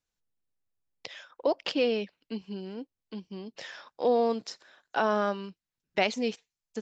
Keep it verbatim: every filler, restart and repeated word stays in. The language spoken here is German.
Okay. Mhm. Mhm. Und, ähm, weiß nicht,